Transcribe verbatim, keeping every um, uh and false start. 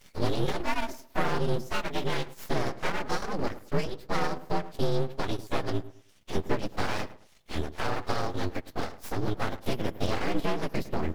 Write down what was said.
Winning numbers from Saturday night's uh, Powerball were three, twelve, fourteen, twenty-seven, and thirty-five, and the Powerball number twelve. Someone bought a ticket at the R and J Liquor Store.